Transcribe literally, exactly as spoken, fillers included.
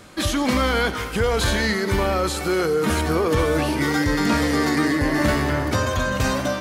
Κι όσοι είμαστε φτωχοί